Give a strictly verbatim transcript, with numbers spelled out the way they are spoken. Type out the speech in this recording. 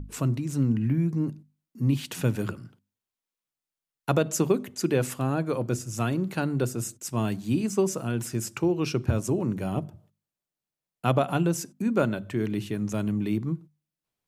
von diesen Lügen nicht verwirren. Aber zurück zu der Frage, ob es sein kann, dass es zwar Jesus als historische Person gab, aber alles Übernatürliche in seinem Leben